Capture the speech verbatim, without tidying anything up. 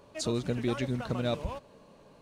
So there's going to be a Dragoon coming up.